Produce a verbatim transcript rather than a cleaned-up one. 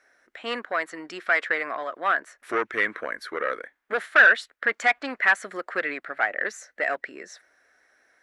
pain points in DeFi trading all at once. Four pain points. What are they? Well, first, protecting passive liquidity providers, the L Ps.